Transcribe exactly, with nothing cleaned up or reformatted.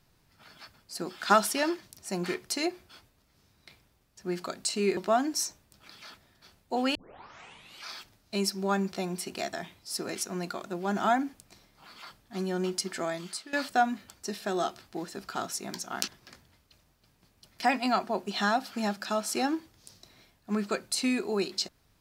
So calcium is in group two. So we've got two bonds. O H is one thing together, so it's only got the one arm, and you'll need to draw in two of them to fill up both of calcium's arms. Counting up what we have, we have calcium, and we've got two O H's.